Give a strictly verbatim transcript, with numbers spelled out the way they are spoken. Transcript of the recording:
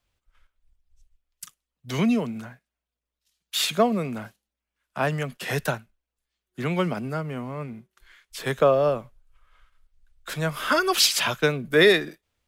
눈이 온 날, 비가 오는 날, 아니면 계단 이런 걸 만나면 제가 그냥 한없이 작은 내